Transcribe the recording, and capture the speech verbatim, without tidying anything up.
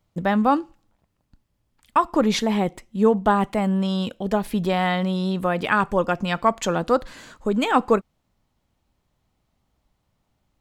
ben van, akkor is lehet jobbá tenni, odafigyelni, vagy ápolgatni a kapcsolatot, hogy ne akkor